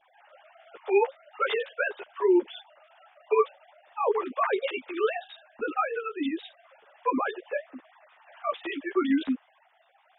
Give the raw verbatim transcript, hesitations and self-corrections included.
Of course, very expensive fruits, but I wouldn't buy anything less than either of these from my detective. I've seen people using